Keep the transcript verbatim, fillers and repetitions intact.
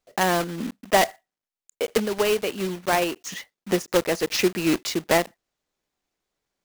um, that in the way that you write this book as a tribute to Beth